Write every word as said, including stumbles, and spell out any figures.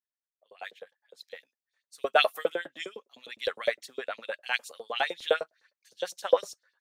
Elijah has been. So without further ado, I'm going to get right to it. I'm going to ask Elijah to just tell us